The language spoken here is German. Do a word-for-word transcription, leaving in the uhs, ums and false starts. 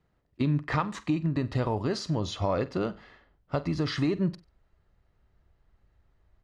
Im Kampf gegen den Terrorismus heute hat dieser Schweden